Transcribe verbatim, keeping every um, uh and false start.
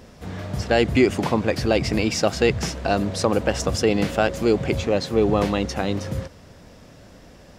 Today, beautiful complex of lakes in East Sussex, um, some of the best I've seen in fact, real picturesque, real well maintained.